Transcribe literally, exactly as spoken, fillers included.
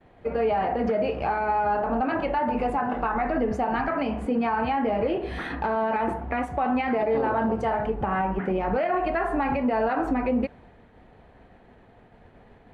Gitu ya, itu jadi uh, teman-teman kita di kesan pertama itu udah bisa nangkep nih sinyalnya dari uh, responnya dari lawan bicara kita gitu ya. Bolehlah kita semakin dalam, semakin